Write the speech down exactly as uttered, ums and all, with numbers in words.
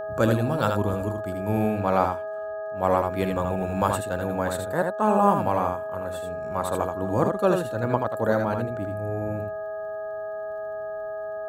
balik mah nganggur-nganggur bingung malah malah biyen bangun rumah sitane umah sengketa lah malah ana sing masalah keluarga lah sitane mah Korea maning bingung.